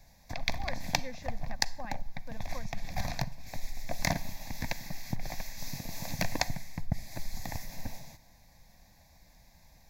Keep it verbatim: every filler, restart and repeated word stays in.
Of course, Peter should have kept quiet, but of course he did not.